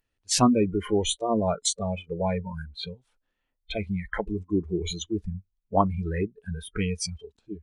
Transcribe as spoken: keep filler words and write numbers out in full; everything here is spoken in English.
The Sunday before Starlight started away by himself, taking a couple of good horses with him. One he led, and a spare saddle too.